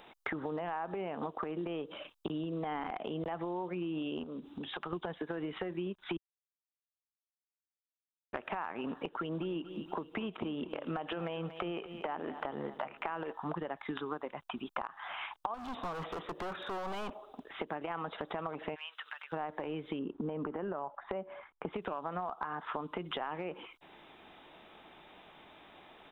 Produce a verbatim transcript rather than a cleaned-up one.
più vulnerabili erano quelli in, in lavori, soprattutto nel settore dei servizi, precari e quindi colpiti maggiormente dal, dal, dal calo e comunque dalla chiusura delle attività. Oggi sono le stesse persone, se parliamo, ci facciamo riferimento in particolare ai paesi membri dell'O C S E, che si trovano a fronteggiare